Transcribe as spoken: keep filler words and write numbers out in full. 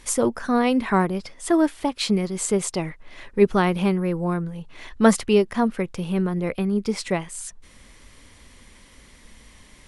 "So kind-hearted, so affectionate a sister," replied Henry warmly. "Must be a comfort to him under any distress."